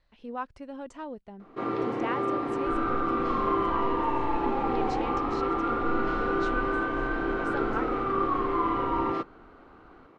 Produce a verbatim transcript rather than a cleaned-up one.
He walked to the hotel with them, to dazzle his face of perfume and flowers, under the enchanting shifting green of the trees, like some art.